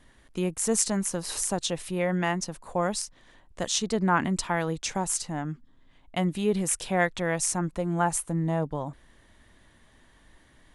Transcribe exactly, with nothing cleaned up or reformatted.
The existence of such a fear meant, of course, that she did not entirely trust him, and viewed his character as something less than noble.